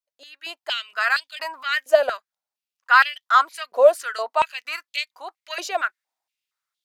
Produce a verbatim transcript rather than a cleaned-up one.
EB कामगारांकडेन वाद जालो, कारण आमचो घोळ सोडोवपाखातीर ते खूब पयशे माग